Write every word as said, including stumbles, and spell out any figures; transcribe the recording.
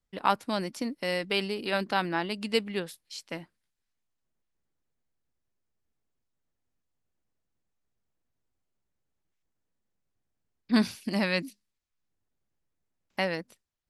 atman için e, belli yöntemlerle gidebiliyorsun işte. Evet, evet.